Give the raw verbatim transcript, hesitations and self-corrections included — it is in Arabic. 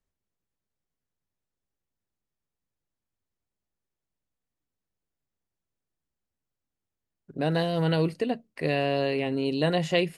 ما انا ما انا قلت لك، آه، يعني اللي انا شايفه